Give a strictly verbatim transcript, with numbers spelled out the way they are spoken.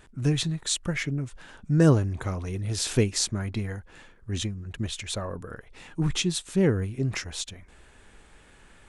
"There's an expression of melancholy in his face, my dear," resumed Mister Sowerberry, "which is very interesting."